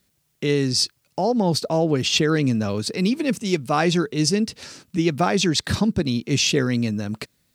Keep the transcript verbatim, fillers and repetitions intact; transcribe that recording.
is almost always sharing in those. And even if the advisor isn't, the advisor's company is sharing in them.